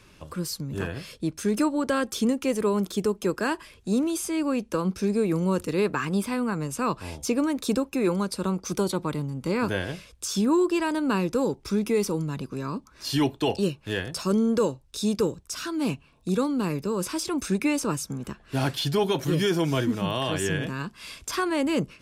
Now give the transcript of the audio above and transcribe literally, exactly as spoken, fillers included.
그렇습니다. 예. 이 불교보다 뒤늦게 들어온 기독교가 이미 쓰이고 있던 불교 용어들을 많이 사용하면서 어. 지금은 기독교 용어처럼 굳어져 버렸는데요. 네. 지옥이라는 말도 불교에서 온 말이고요. 지옥도? 예. 예. 전도, 기도, 참회 이런 말도 사실은 불교에서 왔습니다. 야, 기도가 불교에서 예. 온 말이구나. 그렇습니다. 예. 참회는